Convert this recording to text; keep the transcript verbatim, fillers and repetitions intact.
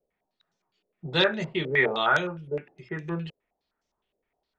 Then he realized that he didn't